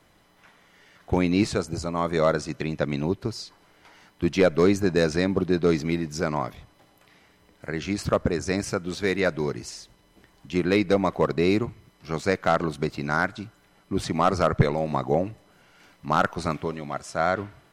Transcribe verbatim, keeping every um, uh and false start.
Com início às dezenove horas e trinta minutos, do dia dois de dezembro de dois mil e dezenove. Registro a presença dos vereadores Dirley Dama Cordeiro, José Carlos Bettinardi, Lucimar Zarpelon Magon, Marcos Antônio Marsaro,